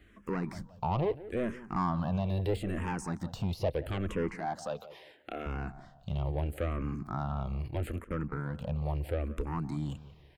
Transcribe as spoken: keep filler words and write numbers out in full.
like on it. Yeah. Um, and then in addition, it has like the two separate commentary tracks, like uh, you know, one from um, one from Cronenberg and one from Blondie.